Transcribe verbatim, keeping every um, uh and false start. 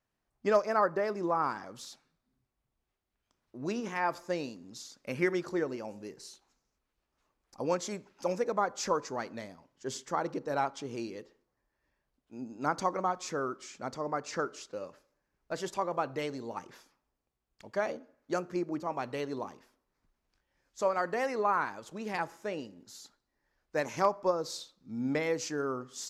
You know, in our daily lives, we have things, and hear me clearly on this. I want you, don't think about church right now. Just try to get that out your head. Not talking about church, not talking about church stuff. Let's just talk about daily life. Okay? Young people, we talk about daily life. So in our daily lives, we have things that help us measure